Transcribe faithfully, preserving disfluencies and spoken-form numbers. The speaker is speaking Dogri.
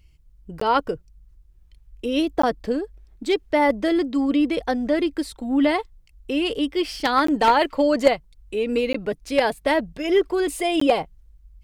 गाह्कः "एह् तत्थ जे पैदल दूरी दे अंदर इक स्कूल ऐ, एह् इक शानदार खोज ऐ। एह् मेरे बच्चे आस्तै बिलकुल स्हेई ऐ।